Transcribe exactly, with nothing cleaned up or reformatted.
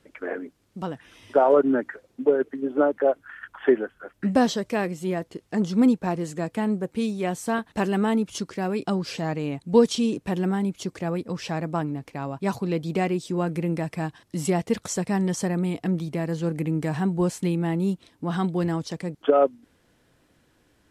نکراوی داوت نەکرد بۆ پیرۆزناکە قسەی لەسەر. باشە کاک زیاد، ئەنجومەنی پارێزگاکان بە پێی یاسا پەرلەمانی بچووکراوەی ئەو شارەیە، بۆچی پەرلەمانی بچووکراوەی ئەو شارە بانگ نەکراوە؟ یاخود لە دیدارێکی وا گرنگە کە زیاتر قسەکان لەسەرەمێ ئەم دیدارە زۆر گرنگە، هەم بۆ سلەیمانی و هەم بۆ ناوچەکە.